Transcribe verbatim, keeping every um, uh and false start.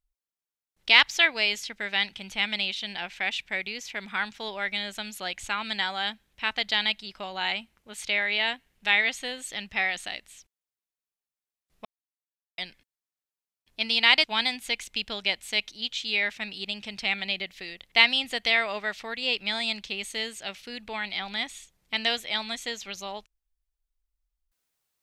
GAPs are ways to prevent contamination of fresh produce from harmful organisms like Salmonella, pathogenic E. coli, Listeria, viruses, and parasites. In the United States, one in six people get sick each year from eating contaminated food. That means that there are over forty-eight million cases of foodborne illness, and those illnesses result